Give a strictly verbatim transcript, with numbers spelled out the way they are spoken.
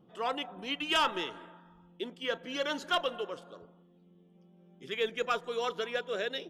Electronic media में इनकी appearance का बंदोबस्त करो, इसलिए इनके पास कोई और जरिया तो है नहीं।